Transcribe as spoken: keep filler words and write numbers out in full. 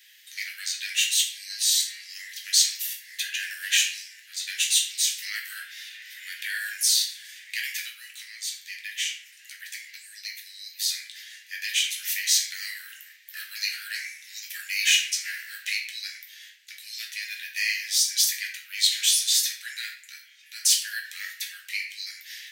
in a residential schools, along with myself, intergenerational residential school survivor, my parents, getting to the root cause of the addiction. Everything in the world evolves, and the addictions we're facing now are, are really hurting all of our nations and our, our people, and the goal at the end of the day is, is to get the resources to bring that, that, that spirit back to our people. And